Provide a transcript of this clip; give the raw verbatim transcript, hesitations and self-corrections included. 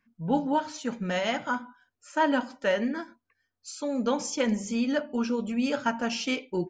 Beauvoir-sur-Mer, Sallertaine sont d'anciennes îles aujourd'hui rattachées au